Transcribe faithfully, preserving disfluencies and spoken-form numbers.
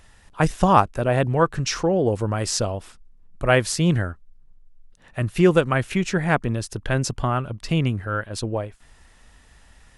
I thought that I had more control over myself, but I have seen her, and feel that my future happiness depends upon obtaining her as a wife.